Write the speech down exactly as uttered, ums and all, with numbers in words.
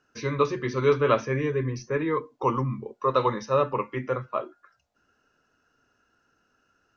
en dos episodios de la serie de misterio Columbo, protagonizada por Peter Falk.